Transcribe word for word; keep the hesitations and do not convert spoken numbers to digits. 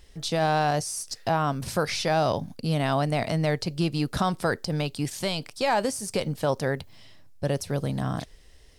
just um, for show, you know, and they're, and they're to give you comfort, to make you think, yeah, this is getting filtered, but it's really not.